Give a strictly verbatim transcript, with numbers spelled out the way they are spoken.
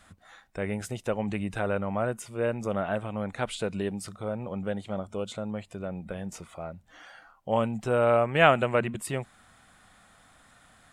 Da ging es nicht darum, digitaler Nomade zu werden, sondern einfach nur in Kapstadt leben zu können und wenn ich mal nach Deutschland möchte, dann dahin zu fahren. Und ähm, ja, und dann war die Beziehung